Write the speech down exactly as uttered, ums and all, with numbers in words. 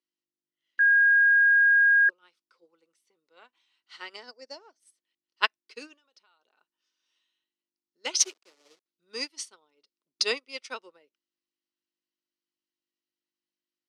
Life calling Simba, hang out with us. Hakuna Matata. Let it go, move aside, don't be a troublemaker.